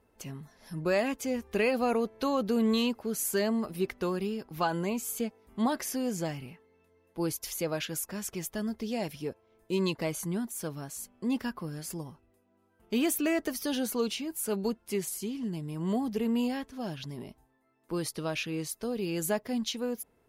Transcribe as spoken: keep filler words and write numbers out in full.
Беаті, Тревору, Тоду, Нику, Сэм, Виктории, Ванессе, Максу и Заре. Пусть все ваши сказки станут явью, и не коснется вас никакое зло. Если это все же случится, будьте сильными, мудрыми и отважными. Пусть ваши истории заканчиваются